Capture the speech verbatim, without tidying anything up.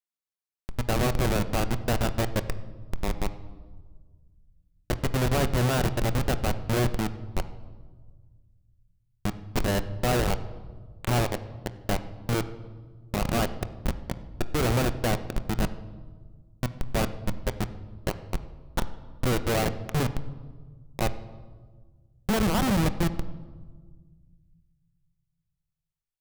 Mitä voi soveltaa nyt tähän metodiin? Sitten on vaikea määritellä, mitä päästä löytyy. Se rajat, halvetta, nyt, vaan rajat. Kyllä mä nyt täytyy sitä. Vaikka.